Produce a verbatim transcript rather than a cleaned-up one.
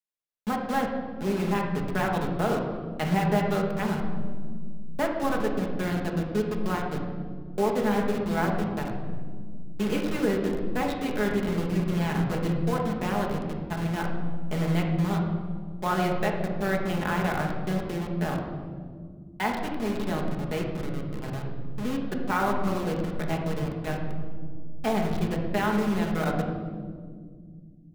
much less will you have to travel a boat and have that boat count. That's one of the concerns of the group of blacklists organizing throughout the South. The issue is especially urgent in Louisiana, with important balloting coming up in the next month, while the effects of Hurricane Ida are still being felt. Ashley K. Shelton, based in Louisiana, leads the Power Coalition for Equity and Justice, and she's a founding member of the